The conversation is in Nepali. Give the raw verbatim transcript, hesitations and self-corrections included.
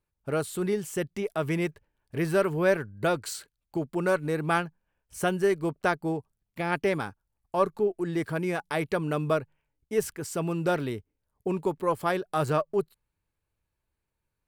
र सुनिल सेट्टी अभिनीत 'रिजर्भोयर डग्स'को पुनर्निर्माण सञ्जय गुप्ताको 'काँटे'मा अर्को उल्लेखनीय आइटम नम्बर 'इश्क समुन्दर'ले उनको प्रोफाइल अझ उच्च